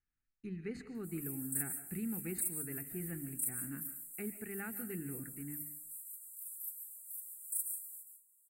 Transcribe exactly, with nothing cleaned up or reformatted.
Il vescovo di Londra, primo vescovo della Chiesa anglicana, è il prelato dell'ordine.